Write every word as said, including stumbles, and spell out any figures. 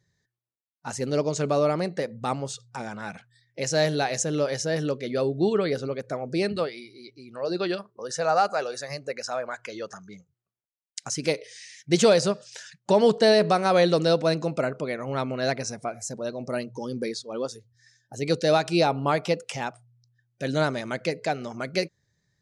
haciéndolo conservadoramente, vamos a ganar. Esa es, la, esa es, lo, esa es lo que yo auguro y eso es lo que estamos viendo. Y, y, y no lo digo yo, lo dice la data y lo dicen gente que sabe más que yo también. Así que, dicho eso, ¿cómo ustedes van a ver dónde lo pueden comprar? Porque no es una moneda que se, se puede comprar en Coinbase o algo así. Así que usted va aquí a Market Cap. Perdóname, Market Cap no. Market